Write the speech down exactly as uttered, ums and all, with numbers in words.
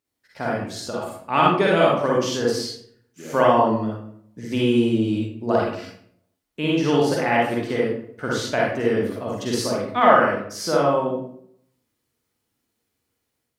kind of stuff. I'm going to approach this yeah. from the, like, angel's advocate perspective of just like, all right, so